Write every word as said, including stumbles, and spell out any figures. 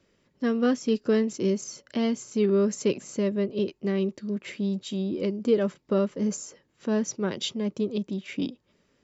Number sequence IS S Zero six seven eight nine two three G and Date of birth IS First March nineteen eighty three